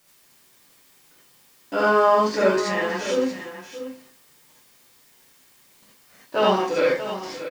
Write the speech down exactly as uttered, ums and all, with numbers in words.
Uh, let's go ten, actually. Don't have to.